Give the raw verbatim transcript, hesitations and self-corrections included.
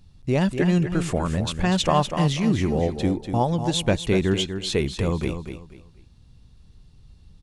The afternoon performance passed off as usual to all of the spectators save Toby.